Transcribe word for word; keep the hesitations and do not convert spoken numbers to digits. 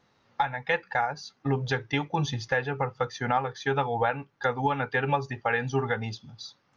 En aquest cas, l'objectiu consisteix a perfeccionar l'acció de govern que duen a terme els diferents organismes.